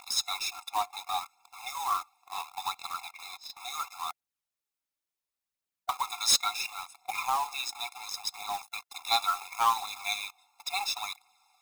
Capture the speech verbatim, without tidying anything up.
discussion of talking about newer um, molecular entities, newer drugs, with a discussion of how these mechanisms can all fit together and how we may potentially